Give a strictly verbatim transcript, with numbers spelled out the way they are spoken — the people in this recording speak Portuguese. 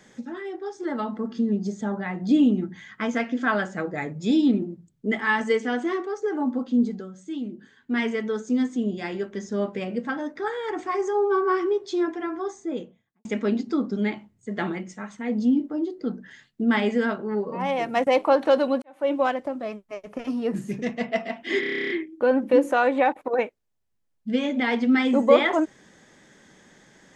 Ah, eu posso levar um pouquinho de salgadinho? Aí só que fala salgadinho, né, às vezes fala assim, ah, eu posso levar um pouquinho de docinho? Mas é docinho assim, e aí a pessoa pega e fala, claro, faz uma marmitinha para você. Aí você põe de tudo, né? Você dá uma disfarçadinha e põe de tudo. Mas o, Ah, é, o- mas aí quando todo mundo já foi embora também, né? Tem isso. Quando o pessoal já foi. verdade, O mas bom é que essa. quando